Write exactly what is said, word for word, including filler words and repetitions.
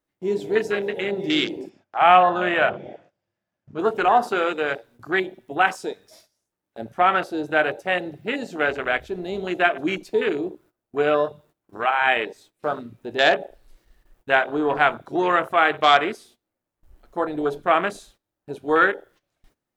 He is risen indeed. Hallelujah. We looked at also the great blessings and promises that attend his resurrection, namely that we too will rise from the dead, that we will have glorified bodies, according to his promise, his word,